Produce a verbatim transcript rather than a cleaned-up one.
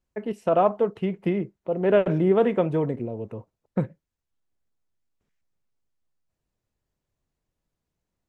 कि शराब तो ठीक थी पर मेरा लीवर ही कमजोर निकला वो तो।